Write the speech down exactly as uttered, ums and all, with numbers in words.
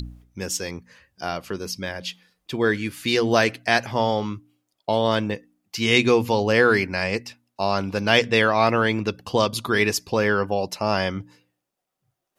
missing uh, for this match, to where you feel like at home on Diego Valeri night, on the night they are honoring the club's greatest player of all time,